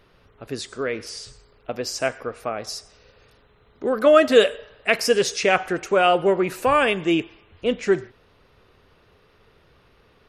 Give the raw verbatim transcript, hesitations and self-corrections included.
of his grace, of his sacrifice. We're going to Exodus chapter twelve, where we find the introduction